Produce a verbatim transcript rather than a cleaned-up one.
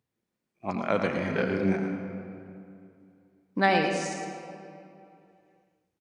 on the other end of it. Nice.